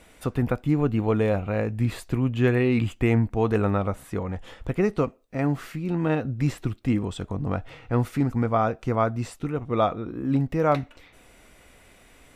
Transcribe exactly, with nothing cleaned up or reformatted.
questo tentativo di voler distruggere il tempo della narrazione, perché detto è un film distruttivo, secondo me è un film come va, che va a distruggere proprio la, l'intera